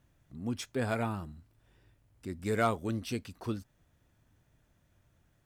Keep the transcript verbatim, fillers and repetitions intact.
مجھ پہ حرام کہ گرا غنچے کی کھل